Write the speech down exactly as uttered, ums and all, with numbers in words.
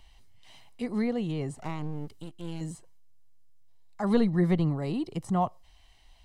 It really is, and it is a really riveting read. It's not